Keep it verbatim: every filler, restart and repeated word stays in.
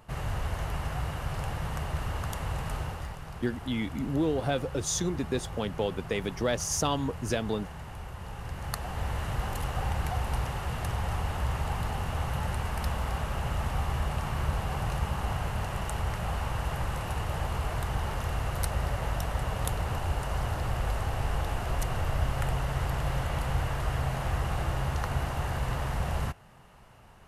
You're, you you will have assumed at this point, Bo, that they've addressed some semblance.